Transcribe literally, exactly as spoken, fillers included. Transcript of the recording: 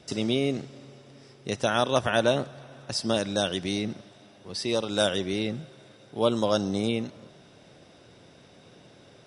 المسلمين يتعرف على أسماء اللاعبين وسير اللاعبين والمغنين